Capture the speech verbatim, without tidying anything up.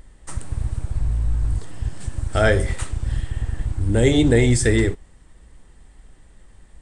हाय, नई नई से